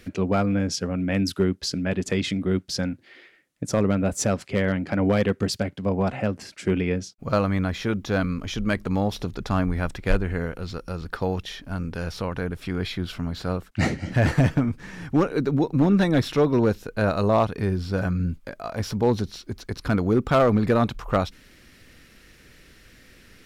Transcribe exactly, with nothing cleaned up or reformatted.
mental wellness, I run men's groups and meditation groups, and it's all around that self-care and kind of wider perspective of what health truly is. Well, I mean, I should um, I should make the most of the time we have together here as a, as a coach and uh, sort out a few issues for myself. um, one, one thing I struggle with uh, a lot is, um, I suppose it's it's it's kind of willpower, and we'll get on to procrastination.